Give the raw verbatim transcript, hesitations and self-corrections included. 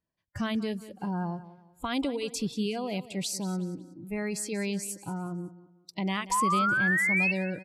kind of uh, find a way to heal after some very serious um, an accident and some other